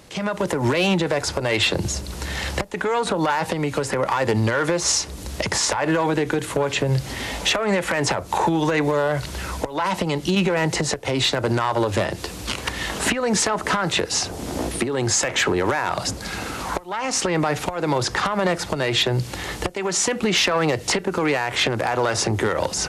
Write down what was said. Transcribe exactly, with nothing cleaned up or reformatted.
came up with a range of explanations. That the girls were laughing because they were either nervous, excited over their good fortune, showing their friends how cool they were, or laughing in eager anticipation of a novel event, feeling self-conscious, feeling sexually aroused, or lastly, and by far the most common explanation, that they were simply showing a typical reaction of adolescent girls,